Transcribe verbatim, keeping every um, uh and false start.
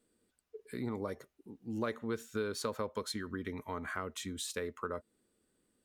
you know, like like with the self-help books you're reading on how to stay productive,